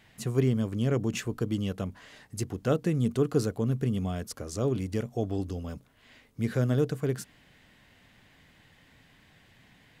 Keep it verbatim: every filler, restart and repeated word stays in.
время вне рабочего кабинета. Депутаты не только законы принимают, сказал лидер облдумы. Михаил Налетов, Александр.